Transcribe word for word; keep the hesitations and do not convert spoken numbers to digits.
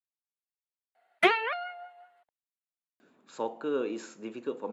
Soccer is difficult for me.